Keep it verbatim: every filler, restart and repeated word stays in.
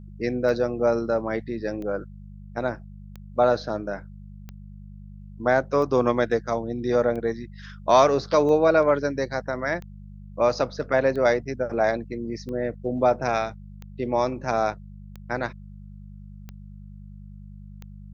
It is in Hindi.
In the jungle the mighty jungle, है ना। बड़ा शानदार। मैं तो दोनों में देखा हूँ, हिंदी और अंग्रेजी। और उसका वो वाला वर्जन देखा था मैं। और सबसे पहले जो आई थी द लायन किंग, जिसमें पुम्बा था, टिमोन था, है ना।